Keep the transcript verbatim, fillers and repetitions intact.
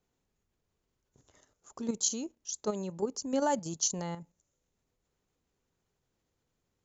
включи что нибудь мелодичное